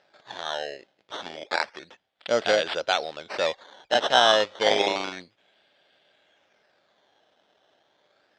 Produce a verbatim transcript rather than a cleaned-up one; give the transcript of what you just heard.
how she acted okay. as a Batwoman. So that's kind of very